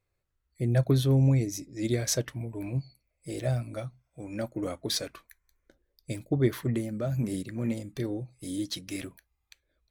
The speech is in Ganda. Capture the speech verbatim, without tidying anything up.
Ennaku z'omwezi ziri asatu mu lumu era nga olunaku lwakusatu. Enkuba efudemba ng'erimu n'empewo ey'ekigero.